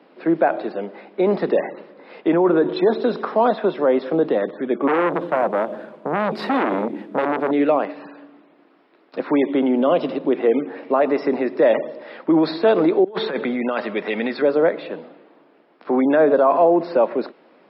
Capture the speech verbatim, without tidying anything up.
through baptism into death, in order that just as Christ was raised from the dead through the glory of the Father, we too may live a new life. If we have been united with him like this in his death, we will certainly also be united with him in his resurrection. For we know that our old self was